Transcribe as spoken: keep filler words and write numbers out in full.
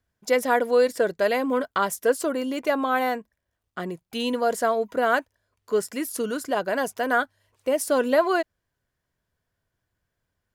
जें झाड वयर सरतलें म्हूण आस्तच सोडिल्ली त्या माळ्यान, आनी तीन वर्सां उपरांत कसलीच सुलूस लागनासतना तें सरलें वयर.